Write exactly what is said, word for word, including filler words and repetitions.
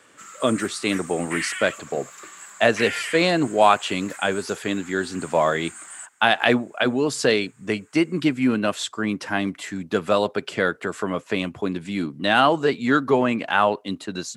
understandable and respectable. As a fan watching, I was a fan of yours and Davari. I, I, I will say they didn't give you enough screen time to develop a character from a fan point of view. Now that you're going out into this